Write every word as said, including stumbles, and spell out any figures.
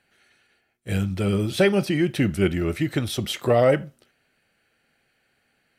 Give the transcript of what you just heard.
And uh, same with the YouTube video. If you can subscribe